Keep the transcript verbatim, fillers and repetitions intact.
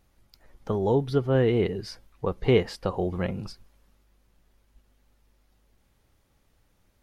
The lobes of her ears were pierced to hold rings.